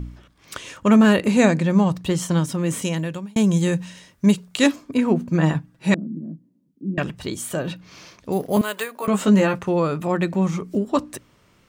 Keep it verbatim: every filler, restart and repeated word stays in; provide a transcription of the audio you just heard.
Och de här högre matpriserna som vi ser nu, de hänger ju mycket ihop med högre elpriser. Och, och när du går och funderar på var det går åt